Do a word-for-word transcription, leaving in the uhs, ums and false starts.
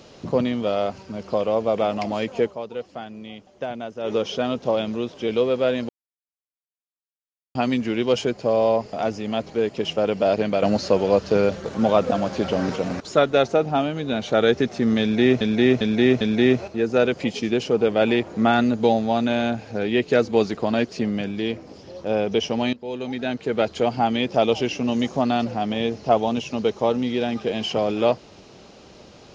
کنیم و کارها و برنامه‌هایی که کادر فنی در نظر داشتن رو تا امروز جلو ببریم. همین جوری باشه تا عزیمت به کشور بحرین برای مسابقات مقدماتی جام جهانی. صد درصد همه میدونن شرایط تیم ملی ملی ملی ملی یه ذره پیچیده شده، ولی من به عنوان یکی از بازیکن‌های تیم ملی به شما این قولو میدم که بچه‌ها همه تلاششون رو میکنن، همه توانشون رو به کار میگیرن که انشالله